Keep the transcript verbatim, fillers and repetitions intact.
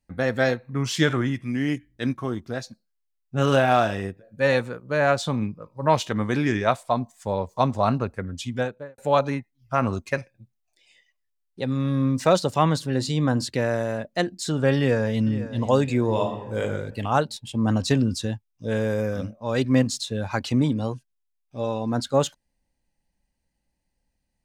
Hvad, hvad, nu siger du i den nye M K i klassen. Hvad er, hvad, hvad er sådan, hvornår skal man vælge jer frem for, frem for andre, kan man sige? Hvad, hvad, hvor er det, I har noget kendt? Jamen, først og fremmest vil jeg sige, at man skal altid vælge en, en rådgiver øh, generelt, som man har tillid til, øh, og ikke mindst øh, har kemi med. Og man skal også